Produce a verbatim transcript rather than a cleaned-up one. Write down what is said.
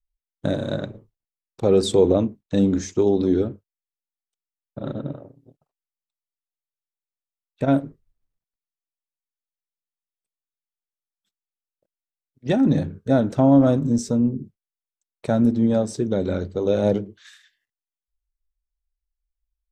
Ee, Parası olan en güçlü oluyor. Ee, yani, yani yani tamamen insanın kendi dünyasıyla alakalı. Eğer